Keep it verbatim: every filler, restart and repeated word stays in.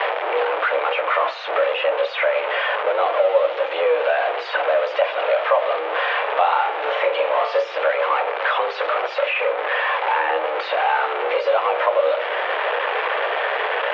pretty much across British industry were not all of the view that there was definitely a problem, but the thinking was this is a very high consequence issue, and um, is it a high probability?